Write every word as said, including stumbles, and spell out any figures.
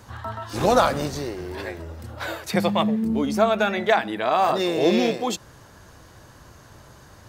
이건 아니지. 죄송합니다. 뭐 이상하다는 게 아니라 아니. 너무 뽀시